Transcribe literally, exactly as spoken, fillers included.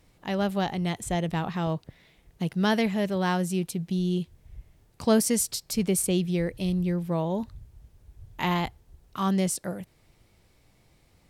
I love what Annette said about how like motherhood allows you to be closest to the Savior in your role at on this earth.